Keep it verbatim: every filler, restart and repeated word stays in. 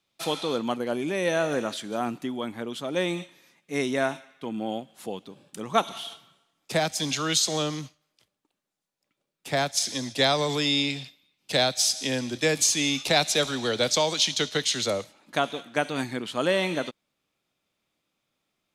foto del mar de Galilea, de la ciudad antigua en Jerusalén. Ella tomó foto de los gatos. Cats in Jerusalem, cats in Galilee, cats in the Dead Sea, cats everywhere. That's all that she took pictures of. Gato, gatos en Jerusalén, gatos